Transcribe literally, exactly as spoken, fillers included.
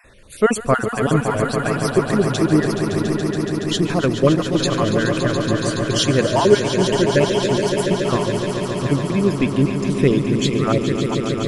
First part of the she had a wonderful charm in her countenance, but she had already used her best to keep calm, and her beauty was beginning to fade when she arrived at